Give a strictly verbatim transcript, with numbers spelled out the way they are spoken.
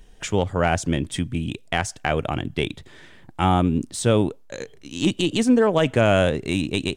sexual harassment to be asked out on a date. Um, so uh, isn't there like a, a,